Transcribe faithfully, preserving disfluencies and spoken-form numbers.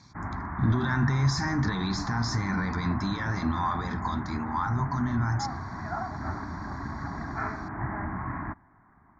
Durante esa entrevista se arrepentía de no haber continuado con el bachillerato.